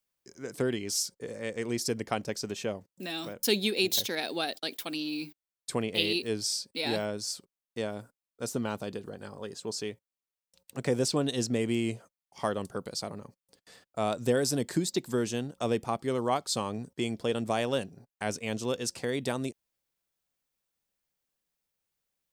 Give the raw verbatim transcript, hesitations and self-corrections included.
thirties, at least in the context of the show. No. But, so you aged okay. her at what, like twenty? twenty-eight is, yeah. Yeah, is, yeah. That's the math I did right now, at least. We'll see. Okay, this one is maybe hard on purpose. I don't know. Uh, there is an acoustic version of a popular rock song being played on violin as Angela is carried down the